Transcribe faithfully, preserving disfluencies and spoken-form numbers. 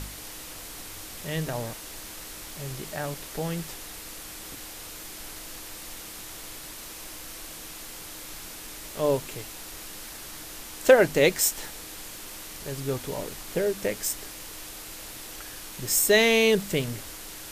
and our and the out point. Okay, third text. Let's go to our third text. The same thing.